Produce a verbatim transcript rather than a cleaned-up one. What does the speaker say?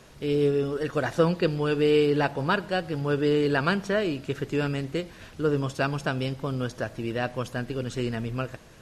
eh, el corazón que mueve la comarca, que mueve La Mancha y que efectivamente lo demostramos también con nuestra actividad constante y con ese dinamismo.